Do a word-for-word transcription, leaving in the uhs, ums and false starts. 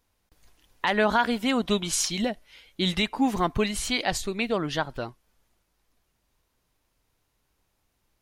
À leur arrivée au domicile, ils découvrent un policier assommé dans le jardin.